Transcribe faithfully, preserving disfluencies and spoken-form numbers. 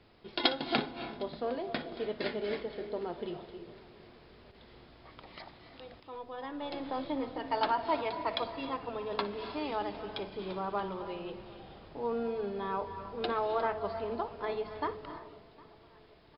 Pozole, si de preferencia se toma frío. Como podrán ver, entonces nuestra calabaza ya está cocida, como yo les dije. Ahora sí que se llevaba lo de una, una hora cociendo. Ahí está.